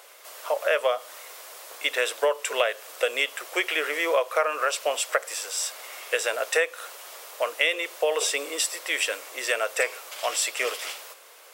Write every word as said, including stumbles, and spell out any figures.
However, it has brought to light the need to quickly review our current response practices, as an attack on any policing institution is an attack on security.